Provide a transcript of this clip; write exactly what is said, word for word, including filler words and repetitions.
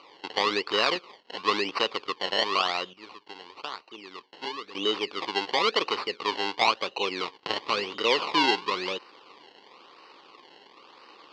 Il nucleare abbiamo iniziato a prepararla due settimane fa, quindi nel pieno del mese presidenziale, perché si è presentata con trattati grossi e delle